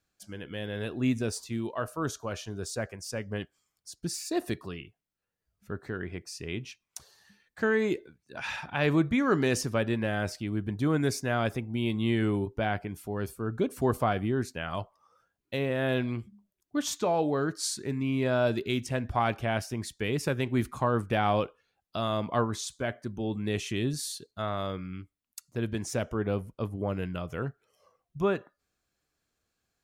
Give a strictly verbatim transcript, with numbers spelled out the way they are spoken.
Minutemen. And it leads us to our first question of the second segment, specifically for Curry Hicks Sage. Curry, I would be remiss if I didn't ask you. We've been doing this now, I think me and you back and forth for a good four or five years now. And we're stalwarts in the uh, the A ten podcasting space. I think we've carved out um, our respectable niches um, that have been separate of, of one another. But